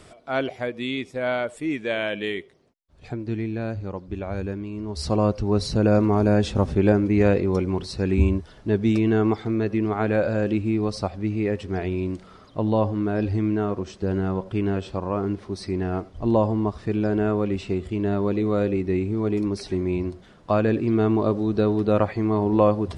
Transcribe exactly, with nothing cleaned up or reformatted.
الحديث في ذلك. الحمد لله رب العالمين، والصلاة والسلام على أشرف الأنبياء والمرسلين نبينا محمد وعلى آله وصحبه أجمعين. اللهم ألهمنا رشدنا وقنا شر أنفسنا. اللهم اغفر لنا ولشيخنا ولوالديه وللمسلمين. قال الإمام أبو داود رحمه الله